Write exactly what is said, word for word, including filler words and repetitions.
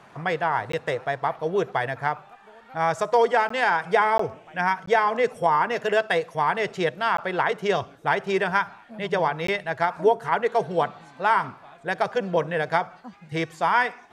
ไม่ได้เนี่ยเตะไปปั๊บก็วืดไปนะครับสโตยานเนี่ยยาวนะฮะยาวนี่ขวาเนี่ยคือเตะขวาเนี่ยเฉียดหน้าไปหลายเที่ยวหลายทีนะฮะนี่จังหวะนี้นะครับบัวขาวนี่ก็หวดล่างแล้วก็ขึ้นบนนี่แหละครับถีบซ้าย